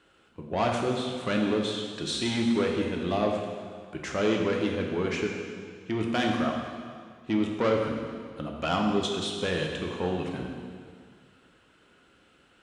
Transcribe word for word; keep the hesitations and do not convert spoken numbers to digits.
But wifeless, friendless, deceived where he had loved, betrayed where he had worshipped, he was bankrupt, he was broken, and a boundless despair took hold of him.